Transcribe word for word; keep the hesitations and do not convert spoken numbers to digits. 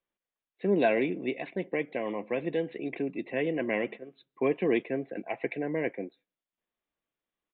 Similarly, the ethnic breakdown of residents includes Italian Americans, Puerto Ricans, and African Americans.